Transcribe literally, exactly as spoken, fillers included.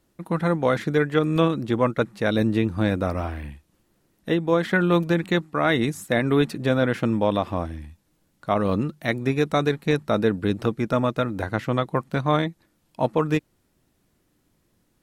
কোঠার বয়সীদের জন্য জীবনটা চ্যালেঞ্জিং হয়ে দাঁড়ায়। এই বয়সের লোকদেরকে প্রায় স্যান্ডউইচ জেনারেশন বলা হয়, কারণ একদিকে তাদেরকে তাদের বৃদ্ধ পিতামাতার দেখাশোনা করতে হয়, অপরদিকে